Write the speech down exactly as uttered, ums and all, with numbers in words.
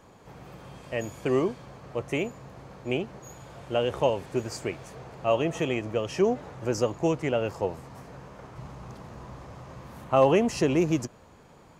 and through, אותי, me, לרחוב, to the street. ההורים שלי התגרשו וזרקו אותי לרחוב. ההורים שלי התגרשו.